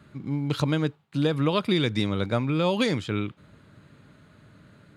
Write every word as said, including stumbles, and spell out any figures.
מחממת לב לא רק לילדים, אלא גם להורים של...